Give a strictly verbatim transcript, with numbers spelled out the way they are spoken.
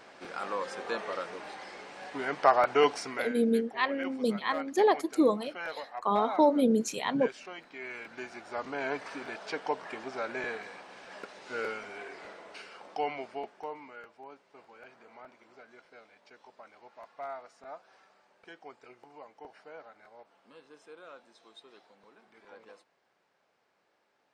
Alors c'est un paradoxe. Un paradoxe mais vì mình ăn mình ăn rất là thất thường ấy. Có hôm thì mình chỉ ăn một les examens, les check-up que vous allez comme vos comme votre voyage demande que vous allez faire les check-up en Europe. À part ça, quel comptez-vous encore faire en Europe? Mais je serai à la disposition des Congolais de la diaspora.